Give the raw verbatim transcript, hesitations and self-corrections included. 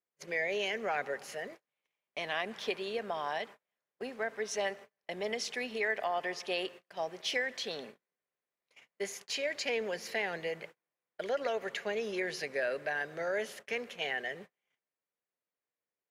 Mary Ann Robertson, and I'm Kitty Ahmad. We represent a ministry here at Aldersgate called the Cheer Team. This Cheer Team was founded a little over twenty years ago by Maurice Kincannon